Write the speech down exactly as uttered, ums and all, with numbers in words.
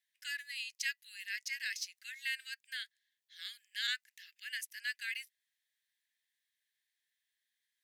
कर्नईच्या कोयराच्या राशी कडल्यान वतना हांव नाक धांपनासतना गाडी